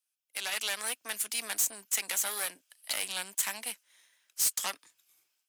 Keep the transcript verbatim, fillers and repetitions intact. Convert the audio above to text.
eller et eller andet, ikke? Men fordi man sådan tænker sig ud af en, af en eller anden tankestrøm.